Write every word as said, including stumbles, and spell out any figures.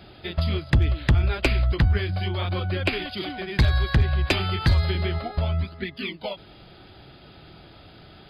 They choose me, and I choose to praise you. I got the bitch you. They never say he don't give up in me. Who want to speak in God?